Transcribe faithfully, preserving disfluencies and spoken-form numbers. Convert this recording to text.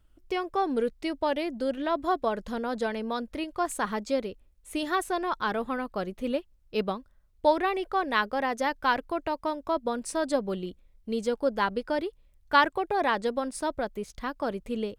ଅମାତ୍ୟଙ୍କ ମୃତ୍ୟୁ ପରେ ଦୁର୍ଲଭବର୍ଦ୍ଧନ ଜଣେ ମନ୍ତ୍ରୀଙ୍କ ସାହାଯ୍ୟରେ ସିଂହାସନ ଆରୋହଣ କରିଥିଲେ ଏବଂ ପୌରାଣିକ ନାଗରାଜା କାର୍କୋଟକଙ୍କ ବଂଶଜ ବୋଲି ନିଜକୁ ଦାବି କରି କାର୍କୋଟ ରାଜବଂଶ ପ୍ରତିଷ୍ଠା କରିଥିଲେ ।